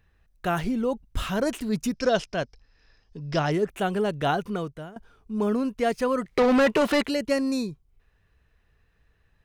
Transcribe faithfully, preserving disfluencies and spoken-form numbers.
काही लोक फारच विचित्र असतात. गायक चांगला गात नव्हता म्हणून त्याच्यावर टोमॅटो फेकले त्यांनी.